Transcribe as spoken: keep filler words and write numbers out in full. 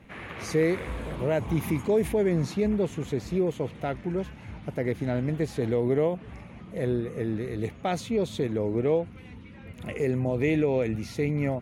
Se ratificó y fue venciendo sucesivos obstáculos hasta que finalmente se logró el, el, el espacio, se logró el modelo, el diseño